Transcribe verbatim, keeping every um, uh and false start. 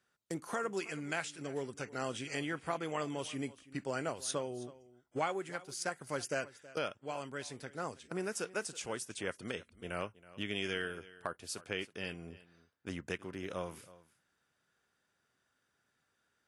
incredibly enmeshed in the world of technology, and you're probably one of the most unique people I know. So why would you have to sacrifice that uh, while embracing technology? I mean, that's a that's a choice that you have to make. You know, you can either participate in the ubiquity of